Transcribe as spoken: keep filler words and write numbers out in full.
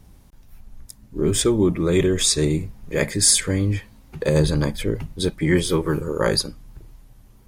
Russo would later say, Jack is strange, as an actor, disappears over the horizon.